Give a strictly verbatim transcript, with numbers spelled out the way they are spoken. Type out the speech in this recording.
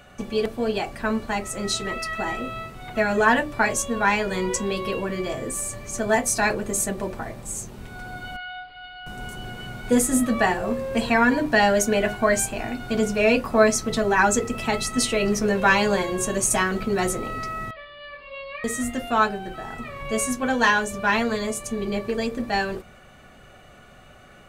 a beautiful yet complex instrument to play. There are a lot of parts to the violin to make it what it is, so let's start with the simple parts. This is the bow. The hair on the bow is made of horsehair. It is very coarse, which allows it to catch the strings on the violin so the sound can resonate. This is the frog of the bow. This is what allows the violinist to manipulate the bow